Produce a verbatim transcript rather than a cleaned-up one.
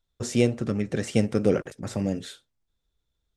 doscientos, dos mil trescientos dólares, más o menos.